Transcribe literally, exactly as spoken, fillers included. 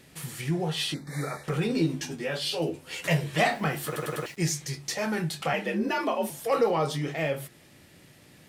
viewership you are bringing to their show. And that, my friend, is determined by the number of followers you have.